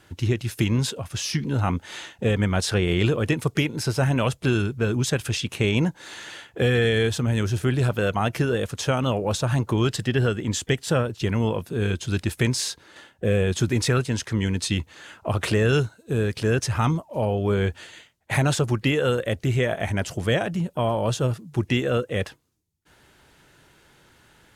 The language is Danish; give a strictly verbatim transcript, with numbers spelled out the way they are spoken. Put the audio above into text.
De her, de findes og forsynet ham øh, med materiale, og i den forbindelse, så har han også blevet været udsat for chikane, øh, som han jo selvfølgelig har været meget ked af at få tørnet over, og så har han gået til det, der hedder Inspector General of, uh, to the Defense, uh, to the Intelligence Community, og har klaget, øh, klaget til ham, og øh, han har så vurderet, at det her, at han er troværdig, og også vurderet, at